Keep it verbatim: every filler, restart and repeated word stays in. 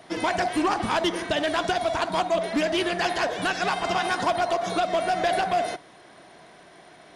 มาจากสุราษฎร์ธานีแต่ยังนำใจประธานบอลเหนือดีในดังใจนักกระลาปัตตานีนครปฐมและบอลเล่นเบ็ดและเบิด